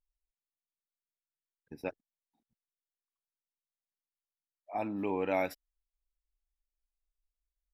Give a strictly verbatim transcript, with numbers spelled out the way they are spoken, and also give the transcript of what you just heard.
Esa- Allora,